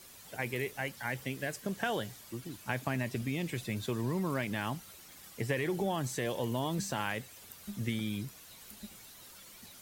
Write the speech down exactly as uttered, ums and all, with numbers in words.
I get it. I, I think that's compelling. Mm-hmm. I find that to be interesting. So the rumor right now is that it'll go on sale alongside the